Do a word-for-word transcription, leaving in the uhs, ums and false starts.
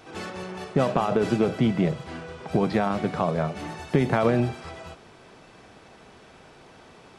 要拔的这个地点，国家的考量，对台湾